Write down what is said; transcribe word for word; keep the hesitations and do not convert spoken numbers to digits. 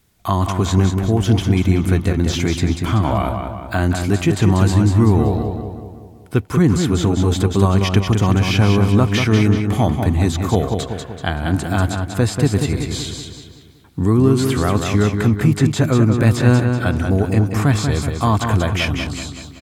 Art was an important medium for demonstrating power and legitimizing rule. The prince was almost obliged to put on a show of luxury and pomp in his court and at festivities. Rulers throughout Europe competed to own better and more impressive art collections.